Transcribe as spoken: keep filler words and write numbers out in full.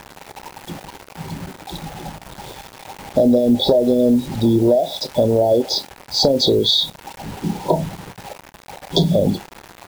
and then plug in the left and right sensors. And